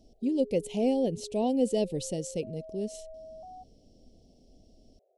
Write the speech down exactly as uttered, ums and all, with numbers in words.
"You look as hale and strong as ever," says Saint Nicholas.